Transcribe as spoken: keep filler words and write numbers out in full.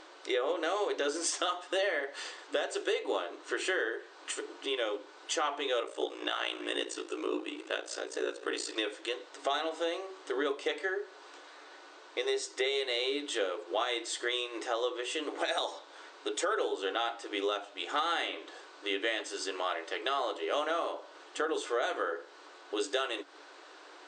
You know, no, it doesn't stop there. That's a big one, for sure. You know, chopping out a full nine minutes of the movie. That's, I'd say that's pretty significant. The final thing, the real kicker, in this day and age of widescreen television, well, the Turtles are not to be left behind the advances in modern technology. Oh no, Turtles Forever was done in